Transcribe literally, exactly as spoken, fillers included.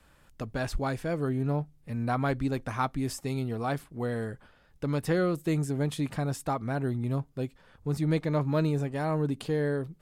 the best wife ever, you know? And that might be like the happiest thing in your life, where the material things eventually kind of stop mattering, you know? Like once you make enough money, it's like, I don't really care